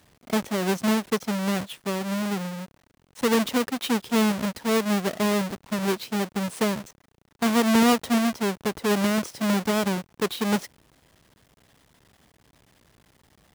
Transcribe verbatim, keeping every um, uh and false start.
Etta was no fitting match for a millionaire, so when Chokichi came and told me the errand upon which he had been sent, I had no alternative but to announce to my daughter that she must